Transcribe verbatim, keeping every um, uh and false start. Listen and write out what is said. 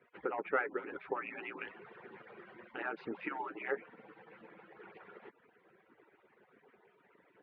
but I'll try running it for you anyway. I have some fuel in here.